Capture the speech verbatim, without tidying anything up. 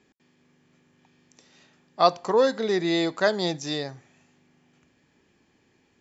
открой галерею комедии